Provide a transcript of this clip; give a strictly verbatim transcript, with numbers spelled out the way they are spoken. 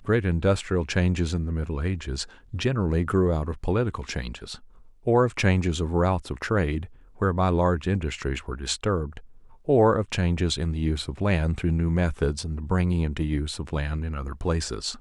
Great industrial changes in the Middle Ages generally grew out of political changes, or of changes of routes of trade whereby large industries were disturbed, or of changes in the use of land through new methods and the bringing into use of land in other places.